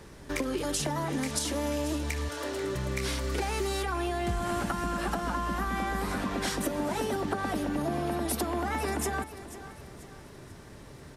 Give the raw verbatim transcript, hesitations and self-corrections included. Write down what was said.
Who you trying to trade? Blame it on your love. The way your body moves, the way you talk.